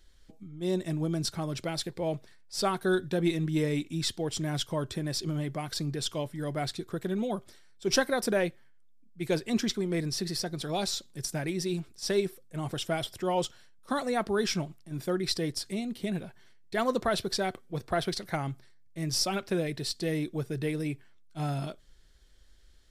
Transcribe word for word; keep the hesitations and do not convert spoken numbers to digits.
men and women's college basketball, soccer, W N B A, esports, NASCAR, tennis, M M A, boxing, disc golf, Eurobasket, cricket, and more. So check it out today because entries can be made in sixty seconds or less. It's that easy, safe, and offers fast withdrawals. Currently operational in thirty states and Canada. Download the PrizePicks app with prize picks dot com and sign up today to stay with the daily uh,